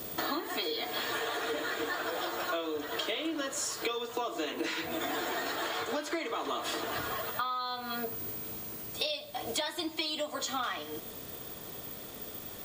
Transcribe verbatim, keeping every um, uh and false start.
Comfy. Okay, let's go with love then. What's great about love? Um, it doesn't fade over time.